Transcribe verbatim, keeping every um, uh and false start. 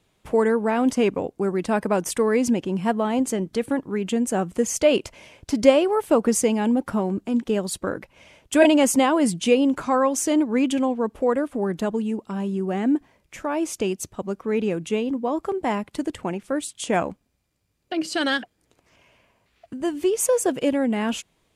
Porter Roundtable, where we talk about stories making headlines in different regions of the state. Today, we're focusing on Macomb and Galesburg. Joining us now is Jane Carlson, regional reporter for W I U M, Tri-States Public Radio. Jane, welcome back to the twenty-first show. Thanks, Jenna. The visas of international